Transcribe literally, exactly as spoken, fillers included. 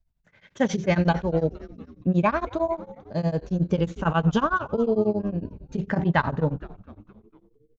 Cioè ci sei andato mirato, eh, ti interessava già o mm, ti è capitato?